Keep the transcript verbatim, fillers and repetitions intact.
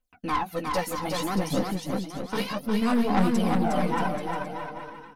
Now for the destination, I have no idea.